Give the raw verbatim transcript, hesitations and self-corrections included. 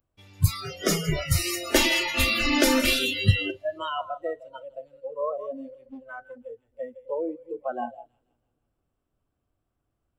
Ayan mga kapatid, so nakita nyo puro, ayan yung review natin kay, kay Toy two pala.